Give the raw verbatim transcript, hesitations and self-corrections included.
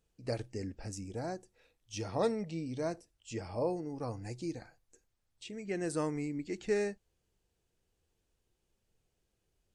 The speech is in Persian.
در دل پذیرد جهان گیرد جهان او را نگیرد. چی میگه نظامی؟ میگه که